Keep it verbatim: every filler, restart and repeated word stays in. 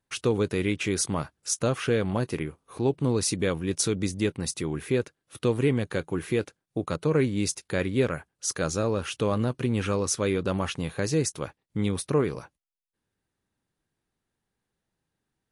что в этой речи Эсма, ставшая матерью, хлопнула себя в лицо бездетности Ульфет, в то время как Ульфет, у которой есть карьера, сказала, что она принижала свое домашнее хозяйство, не устроила.